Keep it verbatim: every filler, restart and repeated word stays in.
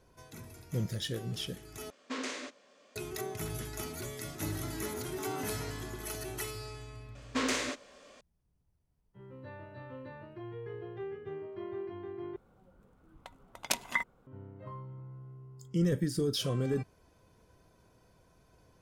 منتشر میشه. این اپیزود شامل